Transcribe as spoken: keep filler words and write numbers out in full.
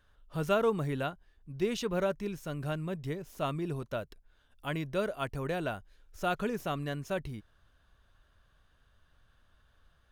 हजारो महिला देशभरातील संघांमध्ये सामील होतात आणि दर आठवड्याला साखळी सामन्यांसाठी